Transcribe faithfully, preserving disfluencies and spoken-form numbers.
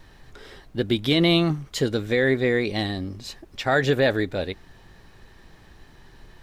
The beginning to the very, very end. Charge of everybody.